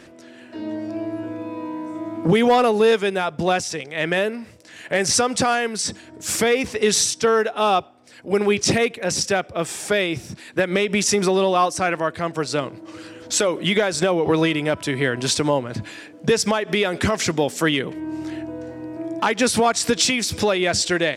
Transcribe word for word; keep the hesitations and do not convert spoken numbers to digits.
We want to live in that blessing. Amen? And sometimes faith is stirred up when we take a step of faith that maybe seems a little outside of our comfort zone. So you guys know what we're leading up to here in just a moment. This might be uncomfortable for you. I just watched the Chiefs play yesterday.